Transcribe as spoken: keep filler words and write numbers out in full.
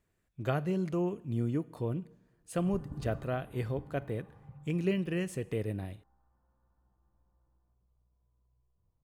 ᱜᱟᱫᱮᱞ ᱫᱚ ᱱᱤᱭᱩᱤᱭᱚᱨᱠ ᱠᱷᱚᱱ ᱥᱟᱹᱢᱩᱫ ᱡᱟᱛᱨᱟ ᱮᱦᱚᱵ ᱠᱟᱛᱮᱫ ᱤᱝᱞᱮᱱᱰ ᱨᱮ ᱥᱮᱴᱮᱨ ᱮᱱᱟᱭ ᱾